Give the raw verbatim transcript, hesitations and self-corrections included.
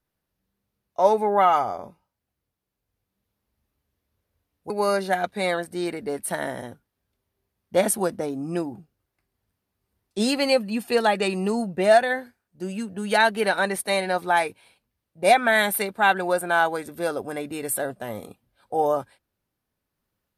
overall, what was y'all parents did at that time? That's what they knew. Even if you feel like they knew better, do you do y'all get an understanding of like their mindset probably wasn't always developed when they did a certain thing, or